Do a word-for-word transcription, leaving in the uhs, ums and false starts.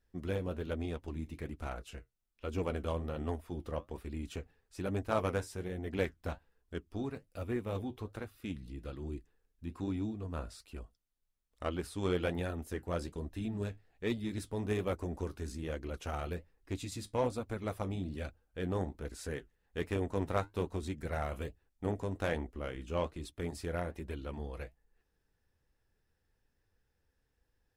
emblema della mia politica di pace. La giovane donna non fu troppo felice, si lamentava d'essere negletta, eppure aveva avuto tre figli da lui, di cui uno maschio. Alle sue lagnanze quasi continue, egli rispondeva con cortesia glaciale che ci si sposa per la famiglia e non per sé, e che un contratto così grave non contempla i giochi spensierati dell'amore.